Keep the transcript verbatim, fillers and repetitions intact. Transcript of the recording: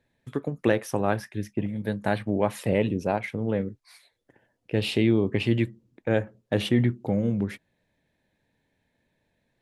super complexa lá, que eles queriam inventar, tipo, o Aphelios, acho, eu não lembro. Que é cheio, que é cheio de, é, é cheio de combos.